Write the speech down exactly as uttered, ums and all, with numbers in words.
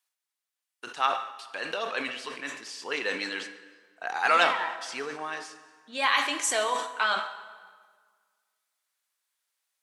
the top spend up? I mean, just looking at the slate, I mean, there's, I don't yeah. know, ceiling-wise? Yeah, I think so. Um,